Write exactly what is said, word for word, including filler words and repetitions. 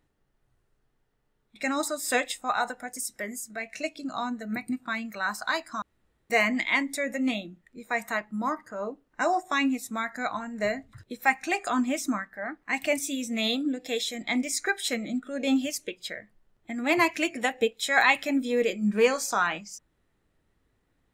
You can also search for other participants by clicking on the magnifying glass icon. Then enter the name. If I type Marco, I will find his marker on the... If I click on his marker, I can see his name, location, and description, including his picture. And when I click the picture, I can view it in real size.